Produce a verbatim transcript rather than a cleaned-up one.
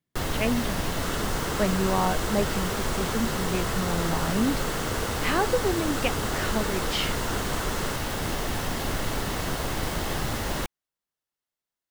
changing when you are making a decision to live more aligned. How do women get the courage